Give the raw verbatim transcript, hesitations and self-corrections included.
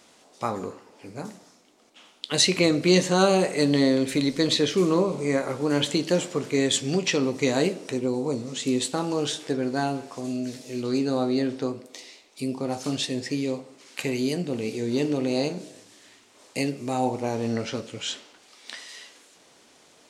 Pablo, ¿verdad? Así que empieza en el Filipenses uno, algunas citas porque es mucho lo que hay, pero bueno, si estamos de verdad con el oído abierto y un corazón sencillo, creyéndole y oyéndole a Él, Él va a obrar en nosotros.